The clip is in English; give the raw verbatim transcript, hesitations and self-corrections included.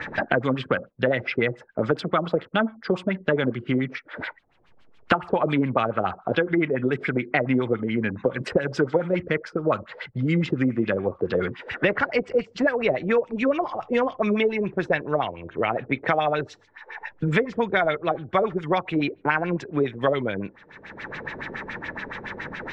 Everyone just went, they're shit. And Vince McMahon was like, no, trust me, they're going to be huge. That's what I mean by that. I don't mean in literally any other meaning, but in terms of when they pick someone, usually they know what they're doing. They're, it's, it's, you know, yeah, you're you're not you're not a million percent wrong, right? Because Vince will go, like both with Rocky and with Roman.